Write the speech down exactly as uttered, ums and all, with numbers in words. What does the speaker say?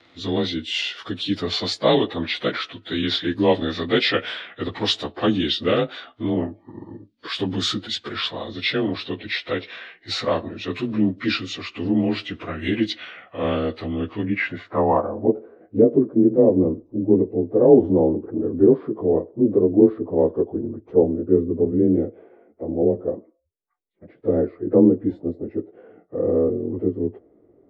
залазить в какие-то составы, там, читать что-то, если главная задача это просто поесть, да, ну, чтобы сытость пришла. Зачем вам что-то читать и сравнивать? А тут, блин, пишется, что вы можете проверить э, там, экологичность товара. Вот я только недавно, года полтора, узнал, например, берешь шоколад, ну, дорогой шоколад какой-нибудь темный, без добавления там молока, читаешь, и там написано, значит, э, вот это вот